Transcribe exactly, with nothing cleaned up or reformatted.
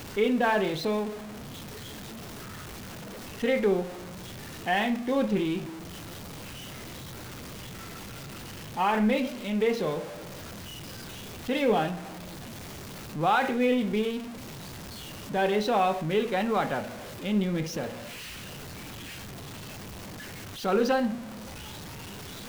in the ratio three two and two three are mixed in ratio three one, what will be the ratio of milk and water in new mixture? Solution: